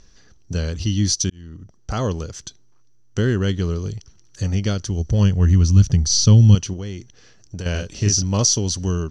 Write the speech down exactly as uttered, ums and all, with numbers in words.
that he used to power lift very regularly. And he got to a point where he was lifting so much weight that his muscles were